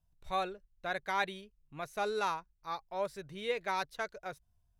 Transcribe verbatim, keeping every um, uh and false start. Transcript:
फल, तरकारी, मसल्ला आ औषधीय गाछक